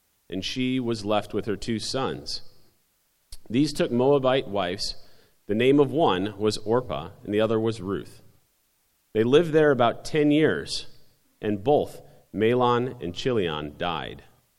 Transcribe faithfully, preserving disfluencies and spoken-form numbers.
and she was left with her two sons. These took Moabite wives. The name of one was Orpah, and the other was Ruth. They lived there about ten years, and both Mahlon and Chilion died.